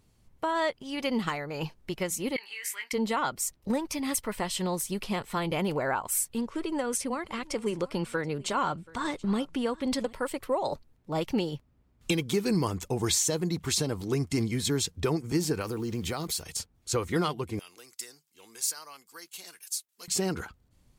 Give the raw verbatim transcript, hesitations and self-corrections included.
But you didn't hire me because you didn't use LinkedIn Jobs. LinkedIn has professionals you can't find anywhere else, including those who aren't actively looking for a new job, but might be open to the perfect role, like me. In a given month, over seventy percent of LinkedIn users don't visit other leading job sites. So if you're not looking on LinkedIn, you'll miss out on great candidates, like Sandra.